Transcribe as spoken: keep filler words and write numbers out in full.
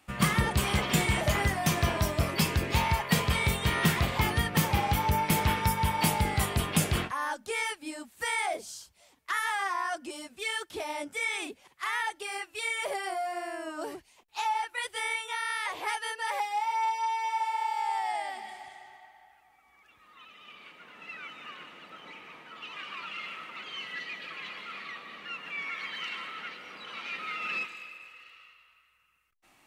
Candy, I'll give you everything I have in my